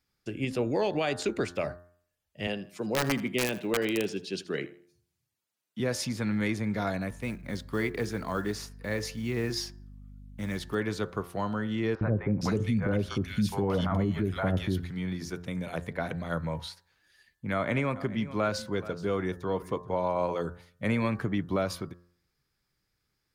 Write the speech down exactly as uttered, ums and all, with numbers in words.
He's a worldwide superstar. And from where he began to where he is, it's just great. Yes, he's an amazing guy. And I think as great as an artist as he is, and as great as a performer he is, I think what he does for people and how he gives back to his community is the thing that I think I admire most. You know, anyone could be blessed with the ability to throw a football, or anyone could be blessed with